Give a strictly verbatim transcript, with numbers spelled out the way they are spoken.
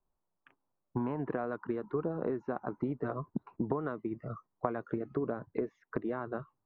Mentre la criatura és adida, bona vida; quan la criatura és criada